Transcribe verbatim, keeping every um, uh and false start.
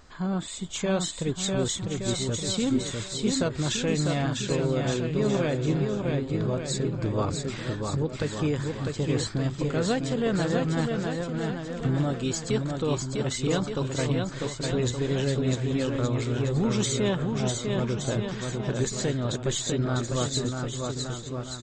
Сейчас тридцать пятьдесят семь и соотношение доллара один двадцать два. Вот такие интересные показатели. Наверное, наверное, многие из тех, кто россиян, кто хранил свои сбережения в евро, уже в ужасе. Валюта обесценилась почти на двадцать.